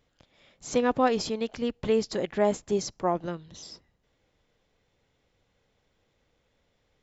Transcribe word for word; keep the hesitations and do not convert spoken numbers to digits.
Singapore is uniquely placed to address these problems